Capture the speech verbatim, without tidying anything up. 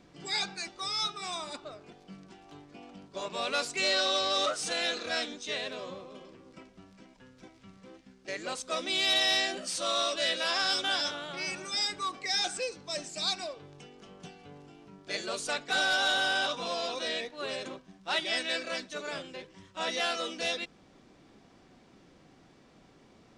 ¡Fuerte, cómo! Como los que usa el ranchero de los comienzos de lana. ¿Y luego qué haces, paisano? Te los acabo de cuero allá en el rancho grande, allá donde